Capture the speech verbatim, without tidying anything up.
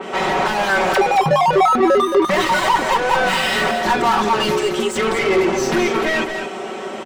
Um, I bought homemade cookies.